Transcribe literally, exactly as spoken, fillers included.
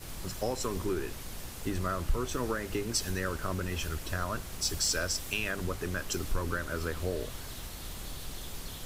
was also included. These are my own personal rankings, and they are a combination of talent, success, and what they meant to the program as a whole.